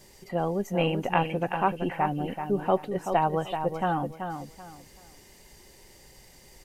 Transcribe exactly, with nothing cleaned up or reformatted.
Citadel was named after the Khaki family who helped establish the town.